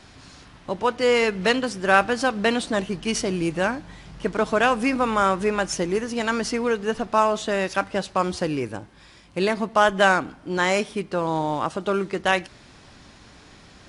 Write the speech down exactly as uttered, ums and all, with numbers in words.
Οπότε μπαίνοντας στην τράπεζα, μπαίνω στην αρχική σελίδα και προχωράω βήμα βήμα τις σελίδες για να είμαι σίγουρη ότι δεν θα πάω σε κάποια spam σελίδα. Ελέγχω πάντα να έχει το, αυτό το λουκετάκι